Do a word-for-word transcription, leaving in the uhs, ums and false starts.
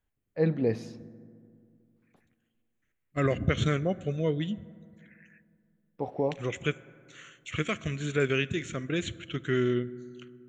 Elle blesse. Alors, personnellement, pour moi, oui. Pourquoi? Genre, je, pré- je préfère qu'on me dise la vérité et que ça me blesse plutôt que